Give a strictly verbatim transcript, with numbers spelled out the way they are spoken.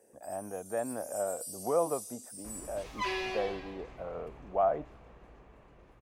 And uh, then uh, the world of B two B uh, is very uh, wide.